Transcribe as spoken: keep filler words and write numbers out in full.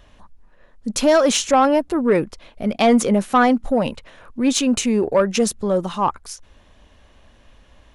The tail is strong at the root and ends in a fine point, reaching to or just below the hocks.